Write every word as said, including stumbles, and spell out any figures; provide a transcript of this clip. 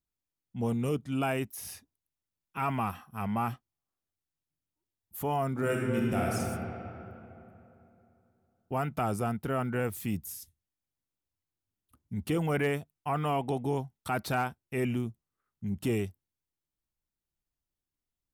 monolith ama ama four hundred meters one thousand three hundred feet nke nwere ọnụọgụgụ kacha elu nke